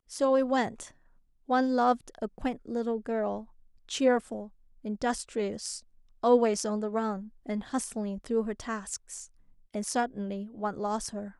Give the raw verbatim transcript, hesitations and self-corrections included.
So it went. One loved a quaint little girl, cheerful, industrious, always on the run and hustling through her tasks, and suddenly one lost her.